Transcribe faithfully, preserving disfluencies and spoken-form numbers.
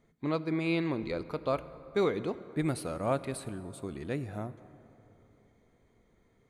منظمين مونديال قطر بيوعدوا بمسارات يسهل الوصول إليها